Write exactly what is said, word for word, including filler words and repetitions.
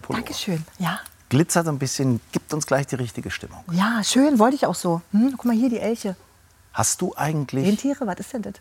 Pullover. Dankeschön, ja. Glitzert ein bisschen, gibt uns gleich die richtige Stimmung. Ja, schön, wollte ich auch so. Hm, guck mal hier, die Elche. Hast du eigentlich... Rentiere, was ist denn das?